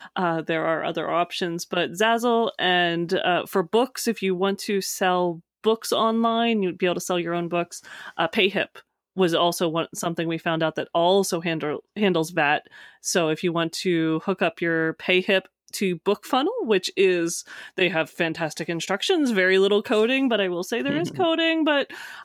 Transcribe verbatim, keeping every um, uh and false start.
uh, there are other options. But Zazzle, and uh, for books, if you want to sell books online, you'd be able to sell your own books. Uh, PayHip was also one, something we found out that also handle, handles V A T. So if you want to hook up your PayHip to BookFunnel, which is, they have fantastic instructions, very little coding, but I will say there is coding, but